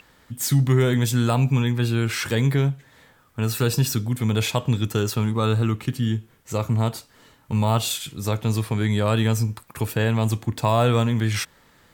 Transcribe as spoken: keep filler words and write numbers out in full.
Zubehör, irgendwelche Lampen und irgendwelche Schränke. Und das ist vielleicht nicht so gut, wenn man der Schattenritter ist, wenn man überall Hello Kitty Sachen hat. Und Marge sagt dann so von wegen, ja, die ganzen Trophäen waren so brutal, waren irgendwelche